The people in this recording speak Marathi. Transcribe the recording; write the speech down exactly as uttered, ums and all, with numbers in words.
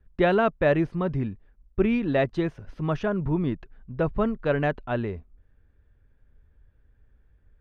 त्याला पॅरिसमधील प्री लॅचैस स्मशानभूमीत दफन करण्यात आले.